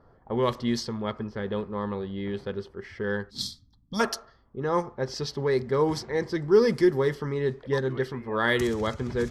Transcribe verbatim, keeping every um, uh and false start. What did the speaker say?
I will have to use some weapons I don't normally use, that is for sure. But, you know, that's just the way it goes. And it's a really good way for me to get a different variety of weapons out